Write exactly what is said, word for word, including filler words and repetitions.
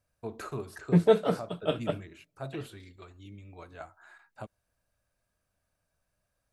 有特特它本地的美食，它就是一个移民国家。